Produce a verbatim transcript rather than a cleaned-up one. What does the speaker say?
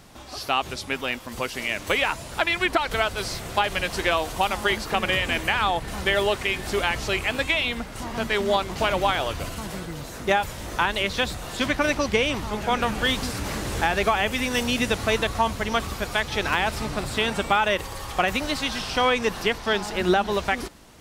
stop this mid lane from pushing in. But yeah, I mean, we talked about this five minutes ago. Quantum Freak's coming in, and now they're looking to actually end the game that they won quite a while ago. Yeah, and it's just super clinical game from Quantum Freaks. Uh, they got everything they needed to play the comp pretty much to perfection. I had some concerns about it, but I think this is just showing the difference in level effects.